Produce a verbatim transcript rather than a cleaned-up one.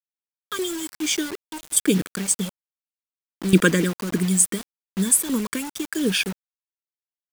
Они у них еще не успели покраснеть. Неподалеку от гнезда, на самом коньке крыши,